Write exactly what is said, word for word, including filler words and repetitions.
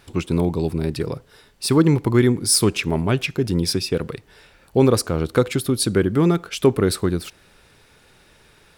возбуждено уголовное дело. Сегодня мы поговорим с отчимом мальчика Денисой Сербой. Он расскажет, как чувствует себя ребенок, что происходит в